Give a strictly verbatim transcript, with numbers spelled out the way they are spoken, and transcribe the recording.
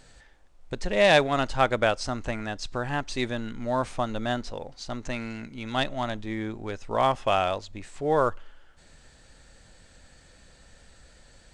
But today I want to talk about something that's perhaps even more fundamental, something you might want to do with raw files before